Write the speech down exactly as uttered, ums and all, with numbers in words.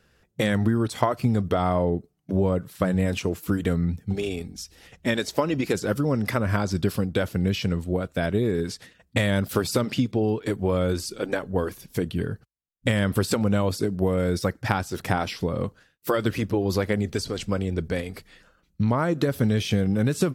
and we were talking about what financial freedom means. And it's funny because everyone kind of has a different definition of what that is. And for some people, it was a net worth figure. And for someone else, it was like passive cash flow. For other people, it was like, I need this much money in the bank. My definition, and it's a